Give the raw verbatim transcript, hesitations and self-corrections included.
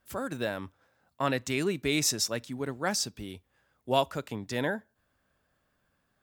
refer to them on a daily basis like you would a recipe while cooking dinner,